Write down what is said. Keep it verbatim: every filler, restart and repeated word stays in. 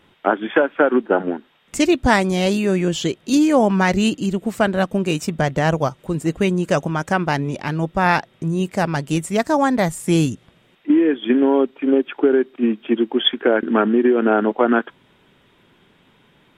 hazvichasarudza munhu. Tiri panyaya iyoyozve, iyo mari iri kufanira kunge ichibhadharwa kunze kwenyika kumakambani anopa nyika magetsi yakawanda sei? Iye zvino tine chikwereti chiri kusvika mamiriyoni anokwana